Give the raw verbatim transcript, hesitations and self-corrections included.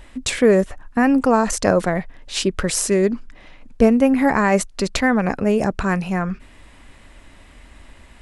Truth unglossed over, she pursued, bending her eyes determinately upon him.